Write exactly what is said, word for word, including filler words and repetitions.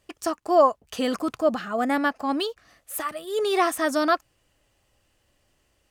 रोचकको खेलकुदको भावनामा कमी साह्रै निराशाजनक